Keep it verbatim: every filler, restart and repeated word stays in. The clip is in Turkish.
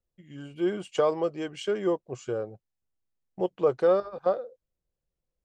yüzde yüz çalma diye bir şey yokmuş yani. Mutlaka ha,